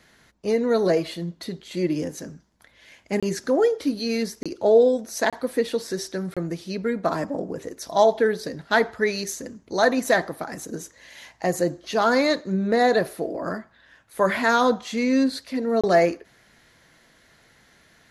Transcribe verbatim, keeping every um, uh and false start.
in relation to Judaism. And he's going to use the old sacrificial system from the Hebrew Bible with its altars and high priests and bloody sacrifices as a giant metaphor for how Jews can relate